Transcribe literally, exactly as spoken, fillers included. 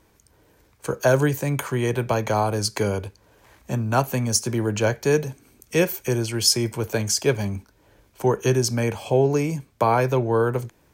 For everything created by God is good, and nothing is to be rejected if it is received with thanksgiving, for it is made holy by the word of God.